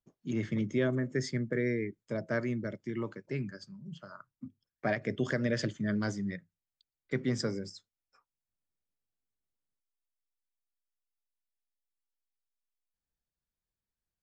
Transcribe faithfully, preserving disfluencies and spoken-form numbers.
Y definitivamente siempre tratar de invertir lo que tengas, ¿no? O sea, para que tú generes al final más dinero. ¿Qué piensas de esto?